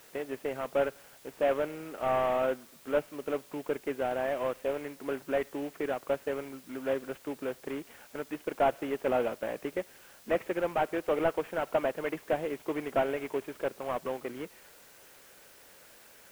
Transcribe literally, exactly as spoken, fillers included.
सकते हैं। जैसे यहाँ पर सेवन प्लस मतलब टू करके जा रहा है और सेवन इंटू मल्टीप्लाई टू, फिर आपका seven multiply plus two plus three, मतलब इस प्रकार से ये चला जाता है। ठीक है, नेक्स्ट अगर हम बात करें तो अगला क्वेश्चन आपका मैथमेटिक्स का है, इसको भी निकालने की कोशिश करता हूँ आप लोगों के लिए।